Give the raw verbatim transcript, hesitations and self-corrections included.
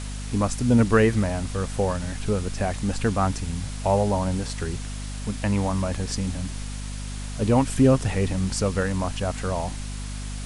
He must have been a brave man for a foreigner to have attacked Mister Bonteen all alone in the street, when anyone might have seen him. I don't feel to hate him so very much after all.